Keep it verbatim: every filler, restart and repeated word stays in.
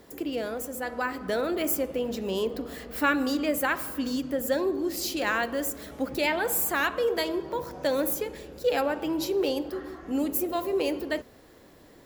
Crianças aguardando esse atendimento, famílias aflitas, angustiadas, porque elas sabem da importância que é o atendimento no desenvolvimento da